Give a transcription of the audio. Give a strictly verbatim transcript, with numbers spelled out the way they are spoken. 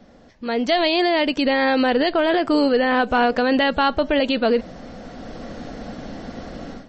மஞ்ச வெயில அடிக்குதான் மருத குழல கூவுதான் பார்க்க வந்த பாப்ப பிள்ளைக்கு பகுதி